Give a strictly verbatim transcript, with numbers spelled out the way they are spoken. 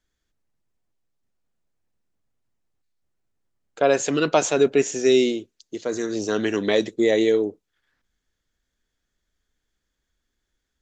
Cara, semana passada eu precisei ir fazer uns exames no médico e aí eu